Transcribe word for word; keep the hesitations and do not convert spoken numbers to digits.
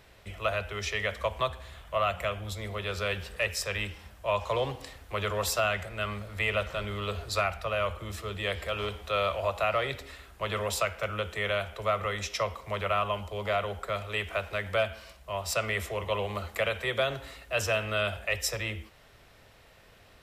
lehetőséget kapnak. Alá kell húzni, hogy ez egy egyszeri alkalom. Magyarország nem véletlenül zárta le a külföldiek előtt a határait. Magyarország területére továbbra is csak magyar állampolgárok léphetnek be a személyforgalom keretében. Ezen egyszeri